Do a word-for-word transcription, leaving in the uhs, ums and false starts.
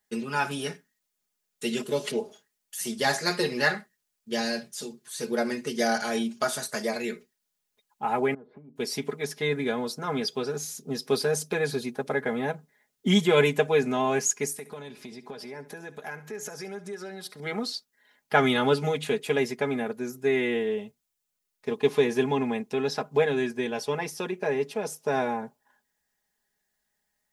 una vía. Entonces yo creo que si ya la terminaron, ya su, seguramente ya hay paso hasta allá arriba. Ah, bueno, pues sí, porque es que, digamos, no, mi esposa es, mi esposa es perezosita para caminar y yo ahorita pues no es que esté con el físico así. Antes, de, antes hace unos diez años que fuimos, caminamos mucho. De hecho, la hice caminar desde, creo que fue desde el monumento de los, bueno, desde la zona histórica, de hecho, hasta,